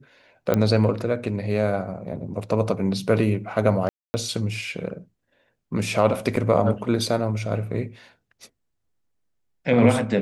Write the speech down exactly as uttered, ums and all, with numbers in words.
لأن زي ما قلت لك إن هي يعني مرتبطة بالنسبة لي بحاجة معينة، بس مش مش هقعد أفتكر بقى من كل سنة ومش عارف إيه. ايوه، خلاص. الواحد